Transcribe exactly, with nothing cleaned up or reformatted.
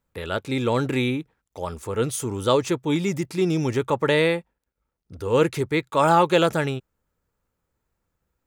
हॉटेलांतली laundry conference सुरू जावचे पयलीं दितली न्ही म्हजे कपडे? दर खेपे कळाव केला तांणी.